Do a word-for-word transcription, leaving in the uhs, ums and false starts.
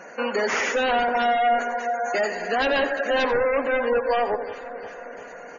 دساها كذبت ثمود بطغواها